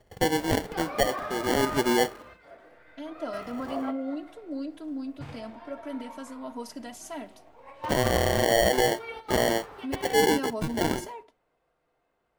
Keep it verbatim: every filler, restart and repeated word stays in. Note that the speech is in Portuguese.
Então, eu demorei muito, muito, muito tempo pra aprender a fazer um arroz que desse certo. Meu arroz não dava certo.